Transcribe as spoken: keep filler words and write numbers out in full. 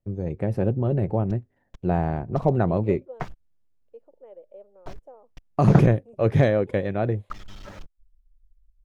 về cái sở thích mới này của anh ấy là nó không nằm ở việc. Khúc này, cái khúc này để em nói cho. Ok, ok, ok, em nói đi.